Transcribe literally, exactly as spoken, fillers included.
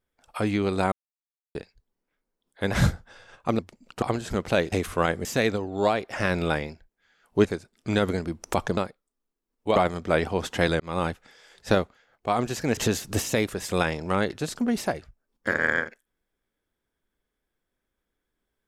Are you allowed it? And I'm, I'm just going to play it for right. Say the right-hand lane, because I'm never going to be fucking right. Well, driving a bloody horse trailer in my life. So, but I'm just going to choose the safest lane, right? Just going to be safe.